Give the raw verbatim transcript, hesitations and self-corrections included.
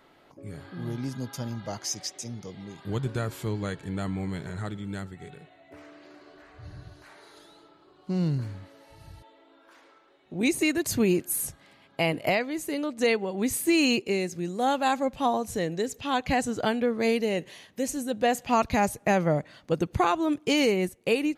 Yeah. We released No Turning Back sixteenth of May. What did that feel like in that moment, and how did you navigate it? Hmm. We see the tweets, and every single day what we see is we love Afropolitan. This podcast is underrated. This is the best podcast ever. But the problem is eighty